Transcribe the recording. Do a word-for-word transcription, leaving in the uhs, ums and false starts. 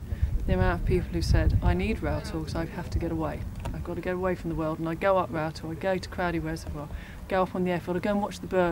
The amount of people who said, I need rail tour because I have to get away. I've got to get away from the world, and I go up rail tour, I go to Crowdy Reservoir, go up on the airfield, I go and watch the birds.